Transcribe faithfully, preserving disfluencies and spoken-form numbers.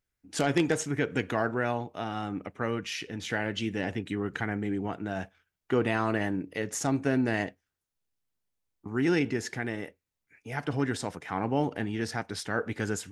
So I think that's the, the guardrail um, approach and strategy that I think you were kind of maybe wanting to go down. And it's something that really just kind of, you have to hold yourself accountable, and you just have to start, because it's